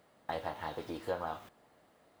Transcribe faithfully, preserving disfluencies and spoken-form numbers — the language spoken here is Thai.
iPad หายไปกี่เครื่องแล้ว